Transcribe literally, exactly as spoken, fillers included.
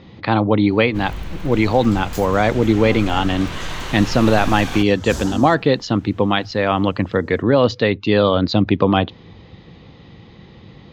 kind of what are you waiting that, what are you holding that for, right? What are you waiting on? And and some of that might be a dip in the market. Some people might say, oh, I'm looking for a good real estate deal. And some people might